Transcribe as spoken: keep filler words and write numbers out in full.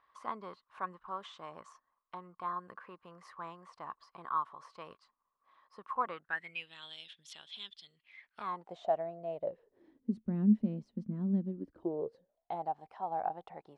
descended from the post-chaise and down the creeping, swaying steps in awful state, supported by the new valet from Southampton and the shuddering native, whose brown face was now livid with cold and of the color of a turkey